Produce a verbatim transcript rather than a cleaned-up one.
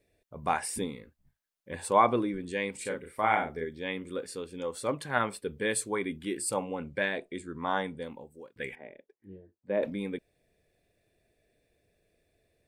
by sin. And so I believe in James chapter five there, James lets us know sometimes the best way to get someone back is remind them of what they had. Yeah. That being the